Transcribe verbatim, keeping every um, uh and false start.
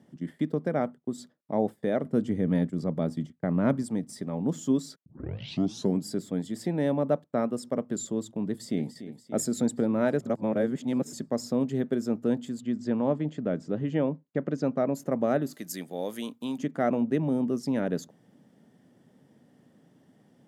de fitoterápicos, a oferta de remédios à base de cannabis medicinal no SUS, são de sessões de cinema adaptadas para pessoas com deficiência. As sessões plenárias travam a participação de representantes de dezenove entidades da região que apresentaram os trabalhos que desenvolvem e indicaram demandas em áreas